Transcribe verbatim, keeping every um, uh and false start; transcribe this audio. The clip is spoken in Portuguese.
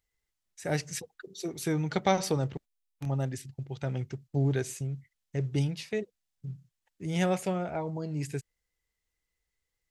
Você acha que você, nunca você nunca passou, né, por uma analista do comportamento pura, assim, é bem diferente. Em relação a, a humanistas,